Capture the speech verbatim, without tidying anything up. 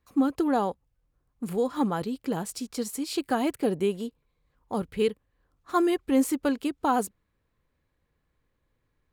مت اڑاؤ۔ وہ ہماری کلاس ٹیچر سے شکایت کر دے گی اور پھر ہمیں پرنسپل کے پاس